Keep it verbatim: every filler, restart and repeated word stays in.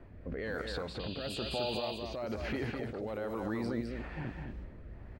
of air. So if the compressor falls off the side of the vehicle for whatever reason,